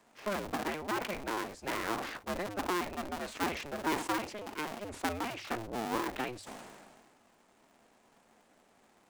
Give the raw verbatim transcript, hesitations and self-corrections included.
feel that they recognise now within the Biden administration that they're fighting an information war against